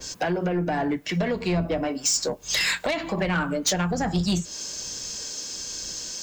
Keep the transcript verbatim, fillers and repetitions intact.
bello bello bello, il più bello che io abbia mai visto. Poi a Copenaghen c'è una cosa fighissima,